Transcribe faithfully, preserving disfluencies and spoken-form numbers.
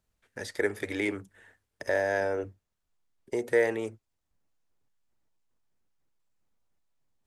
ايس كريم في جليم. آه. ايه تاني؟